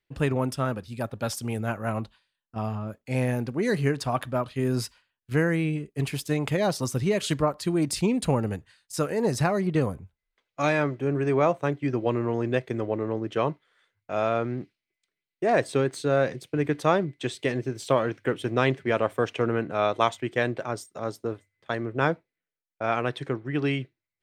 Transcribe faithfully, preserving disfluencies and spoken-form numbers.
played one time, but he got the best of me in that round. Uh, and we are here to talk about his very interesting chaos list that he actually brought to a team tournament. So Inez, how are you doing? I am doing really well. Thank you, the one and only Nick and the one and only John. Um, yeah, so it's uh, it's been a good time. Just getting into the start of the groups with ninth. We had our first tournament uh, last weekend as as the time of now. Uh, and I took a really